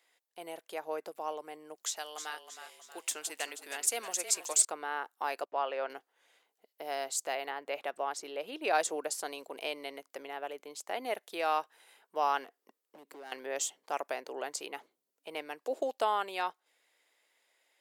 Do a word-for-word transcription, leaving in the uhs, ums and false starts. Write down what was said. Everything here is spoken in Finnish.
energiahoitovalmennuksella. Mä kutsun sitä nykyään semmoiseksi, koska mä aika paljon sitä enää tehdä vaan sille hiljaisuudessa niin kuin ennen, että minä välitin sitä energiaa, vaan nykyään myös tarpeen tullen siinä enemmän puhutaan ja